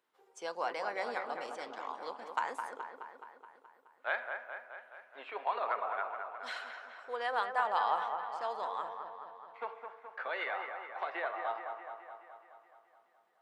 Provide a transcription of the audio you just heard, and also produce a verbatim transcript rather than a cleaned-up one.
结果连个人影都没见着，我都快烦死了。哎哎哎哎，你去黄岛干嘛呀？互联网大佬啊，肖总啊。哟，可以啊，跨界了啊。